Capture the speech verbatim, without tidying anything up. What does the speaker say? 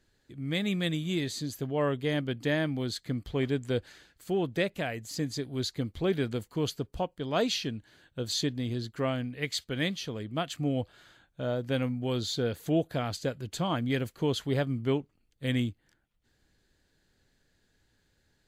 Many, many years since the Warragamba Dam was completed, the four decades since it was completed, of course, the population of Sydney has grown exponentially, much more uh, than was uh, forecast at the time. Yet, of course, we haven't built any